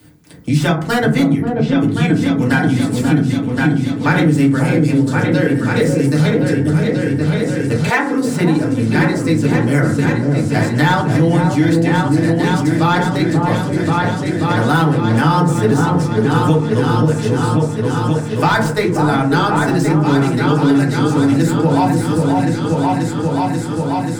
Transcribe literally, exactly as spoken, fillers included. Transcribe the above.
You shall plant a vineyard, you shall plant a vineyard, will not use it. My name is Abraham Hamilton the third, and this is the Hamilton, the capital city of the United States of America, has now joined jurisdiction to five states and allowing non-citizens to vote in local elections. Five states allow non-citizens voting in local elections for municipal offices.